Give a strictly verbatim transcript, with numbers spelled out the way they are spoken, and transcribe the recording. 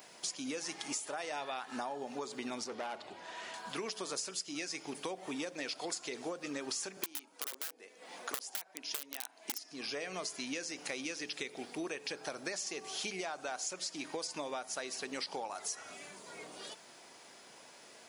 Srpski jezik istrajava na ovom ozbiljnom zadatku. Društvo za srpski jezik u toku jedne školske godine u Srbiji provede kroz takmičenja iz književnosti, jezika i jezičke kulture četrdeset hiljada srpskih osnovaca i srednjoškolaca.